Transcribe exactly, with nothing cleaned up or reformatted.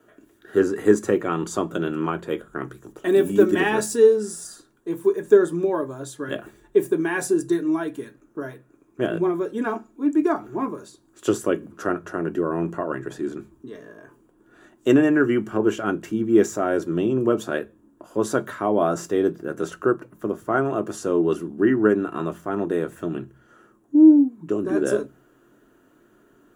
his his take on something and my take are going to be completely different. And if the masses, if if there's more of us, right? Yeah. If the masses didn't like it, right? Yeah. One of us, you know, we'd be gone. One of us. It's just like trying trying to do our own Power Ranger season. Yeah. In an interview published on T V S I's main website, Hosokawa stated that the script for the final episode was rewritten on the final day of filming. Woo, don't That's do that. A,